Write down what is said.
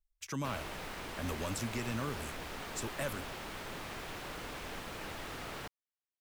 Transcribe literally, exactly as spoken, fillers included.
extra mile, and the ones who get in early, so everyone